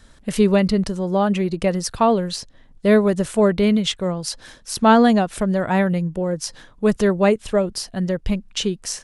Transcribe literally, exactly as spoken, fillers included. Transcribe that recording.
If he went into the laundry to get his collars, there were the four Danish girls, smiling up from their ironing boards, with their white throats and their pink cheeks.